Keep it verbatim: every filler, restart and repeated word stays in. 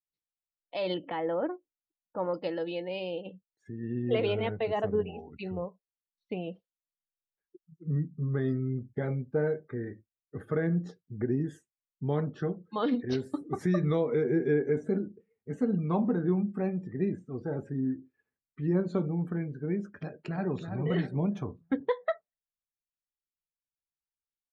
el calor como que lo viene, Sí, le la viene a pegar detestan mucho. durísimo. Sí. M- Me encanta que French Gris Moncho Moncho. es, sí, no, e- e- e- es el, es el nombre de un French Gris. O sea, si pienso en un French Gris, cla- claro, su nombre es Moncho.